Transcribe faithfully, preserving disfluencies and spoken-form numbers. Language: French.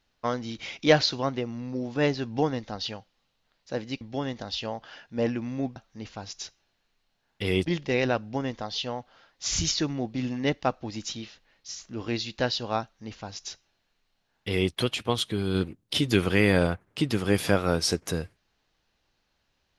On dit, il y a souvent des mauvaises bonnes intentions. Ça veut dire bonne intention, mais le mobile néfaste. Et Mobile derrière la bonne intention, si ce mobile n'est pas positif, le résultat sera néfaste. Et toi, tu penses que qui devrait, euh, qui devrait faire euh, cette,